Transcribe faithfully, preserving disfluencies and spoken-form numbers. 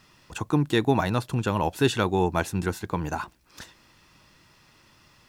적금 깨고 마이너스 통장을 없애시라고 말씀드렸을 겁니다.